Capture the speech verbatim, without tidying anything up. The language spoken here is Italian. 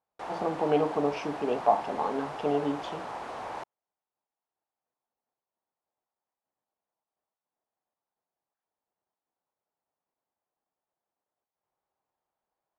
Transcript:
sono un po' meno conosciuti dei Pokémon, che ne dici?